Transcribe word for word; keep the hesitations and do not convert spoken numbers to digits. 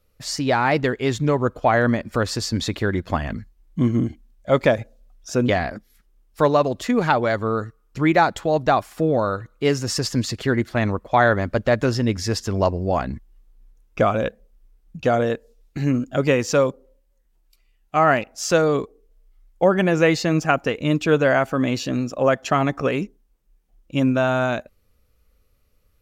C I, there is no requirement for a system security plan. Mm-hmm. Okay. So yeah. For level two, however, three point twelve point four is the system security plan requirement, but that doesn't exist in level one. Got it. Got it. Okay. So, all right. So organizations have to enter their affirmations electronically in the